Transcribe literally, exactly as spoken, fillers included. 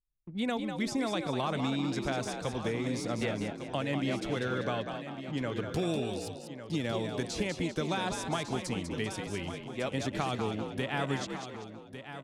You know, you know, we've seen like a lot of memes the past couple days um, yeah, yeah. on N B A Twitter about, you know, the Bulls, you know, the champion, the last Michael team, basically, yep. in Chicago. The average